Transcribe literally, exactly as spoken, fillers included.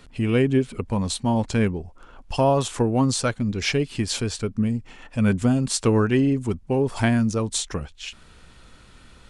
He laid it upon a small table, paused for one second to shake his fist at me, and advanced toward Eve with both hands outstretched.